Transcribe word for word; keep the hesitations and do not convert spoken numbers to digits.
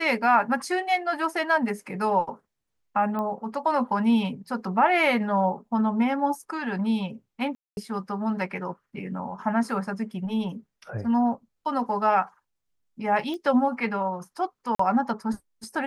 生が、まあ、中年の女性なんですけど、あの、男の子に、ちょっとバレエのこの名門スクールにエントリーしようと思うんだけどっていうのを話をしたときに、はい、その男の子が、いや、いいと思うけど、ちょっとあなた年取り